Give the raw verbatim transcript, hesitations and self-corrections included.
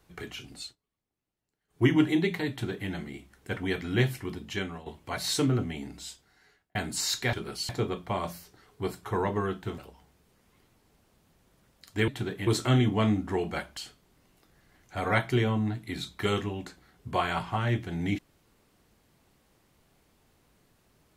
pigeons. We would indicate to the enemy that we had left with the general by similar means, and scatter the, scatter the path with corroborative. There to the end was only one drawback. Heraklion is girdled by a high Venetian